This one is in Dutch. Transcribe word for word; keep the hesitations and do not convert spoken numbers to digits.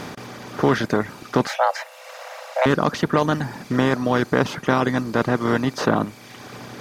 Voorzitter, tot slot. Meer actieplannen, meer mooie persverklaringen, daar hebben we niets aan.